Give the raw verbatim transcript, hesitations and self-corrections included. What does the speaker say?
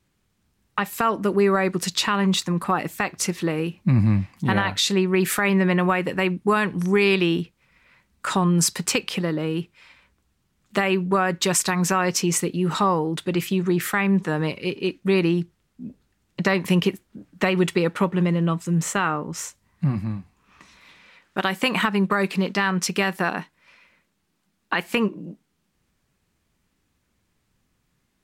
I felt that we were able to challenge them quite effectively mm-hmm. yeah. and actually reframe them in a way that they weren't really cons particularly. They were just anxieties that you hold, but if you reframed them, it, it, it really, I don't think it, they would be a problem in and of themselves. Mm-hmm. But I think having broken it down together, I think